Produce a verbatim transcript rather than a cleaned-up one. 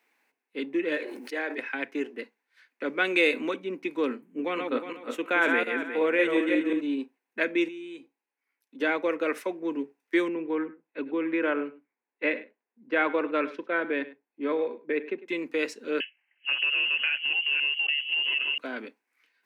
heddude jaabe hatirde to bange moƴƴintigol gonka sukaabe horejo leydi ɗaɓiri jagorgal foggudu pewnugol e golliral e jagorgal sukaabe yo ɓe keptin P S E sukaabe